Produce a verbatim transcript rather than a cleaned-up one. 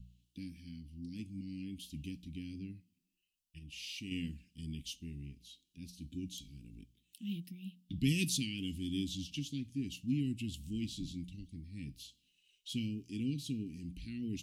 that have like minds to get together and share an experience. That's the good side of it. I agree. The bad side of it is, is just like this. We are just voices and talking heads. So it also empowers